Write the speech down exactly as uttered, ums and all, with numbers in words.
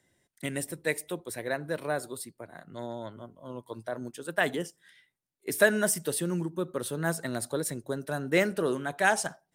En este texto, pues a grandes rasgos y para no, no, no contar muchos detalles, está en una situación un grupo de personas en las cuales se encuentran dentro de una casa.